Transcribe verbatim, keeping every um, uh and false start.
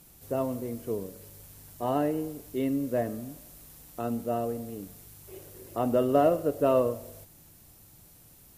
sounding truth. I in them, and thou in me. And the love that thou